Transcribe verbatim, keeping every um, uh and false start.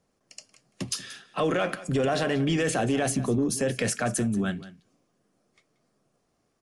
Haurrak jolasaren bidez adieraziko du zer kezkatzen duen.